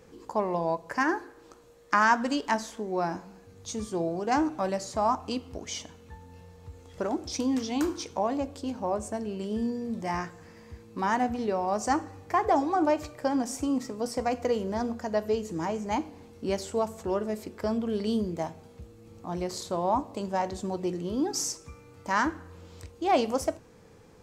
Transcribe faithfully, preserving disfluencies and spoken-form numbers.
coloca, abre a sua tesoura, olha só, e puxa. Prontinho, gente. Olha que rosa linda, maravilhosa. Cada uma vai ficando assim, você vai treinando cada vez mais, né? E a sua flor vai ficando linda. Olha só, tem vários modelinhos, tá? E aí você